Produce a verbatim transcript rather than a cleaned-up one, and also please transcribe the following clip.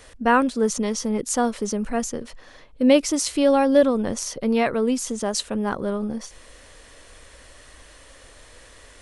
Boundlessness in itself is impressive. It makes us feel our littleness, and yet releases us from that littleness.